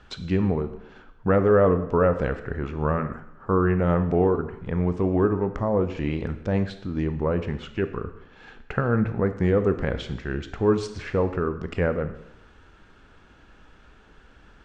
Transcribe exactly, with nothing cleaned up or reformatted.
Gimlet, rather out of breath after his run, hurried on board, and with a word of apology and thanks to the obliging skipper, turned, like the other passengers, towards the shelter of the cabin.